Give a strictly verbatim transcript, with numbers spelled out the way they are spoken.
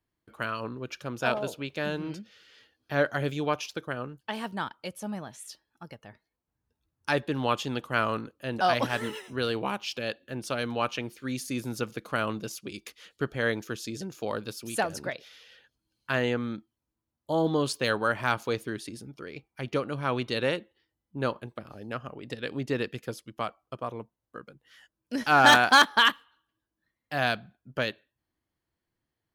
The Crown, which comes out oh, this weekend. Mm-hmm. Have you watched The Crown? I have not. It's on my list. I'll get there. I've been watching The Crown and oh. I hadn't really watched it. And so I'm watching three seasons of The Crown this week, preparing for season four this weekend. Sounds great. I am almost there. We're halfway through season three. I don't know how we did it. No, and well, I know how we did it. We did it because we bought a bottle of bourbon. Uh, uh, but